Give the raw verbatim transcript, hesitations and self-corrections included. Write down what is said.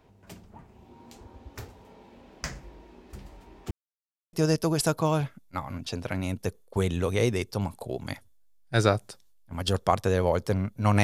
Ti ho detto questa cosa? No, non c'entra niente quello che hai detto, ma come? Esatto. La maggior parte delle volte non è